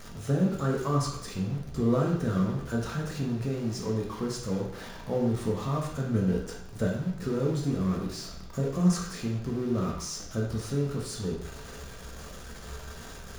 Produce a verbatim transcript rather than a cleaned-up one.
Then I asked him to lie down and had him gaze on a crystal only for half a minute, then close the eyes. I asked him to relax and to think of sleep.